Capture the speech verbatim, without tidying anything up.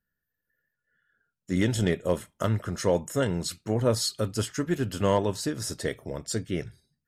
The Internet of Uncontrolled Things brought us a distributed denial of service attack once again.